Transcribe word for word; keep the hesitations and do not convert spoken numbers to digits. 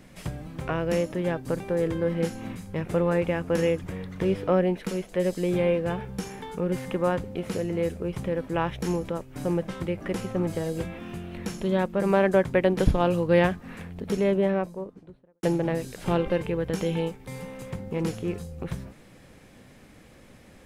आ गए। तो यहाँ पर तो येलो है, यहाँ पर वाइट, यहाँ पर रेड। तो इस ऑरेंज को इस तरफ ले जाएगा और उसके बाद इस वाली लेयर को इस तरफ लास्ट में, तो आप समझ देख कर ही समझ जाओगे। तो यहाँ पर हमारा डॉट पैटर्न तो सॉल्व हो गया। तो चलिए अभी हम आपको दूसरा पैटर्न बना सॉल्व करके बताते हैं, यानी कि उस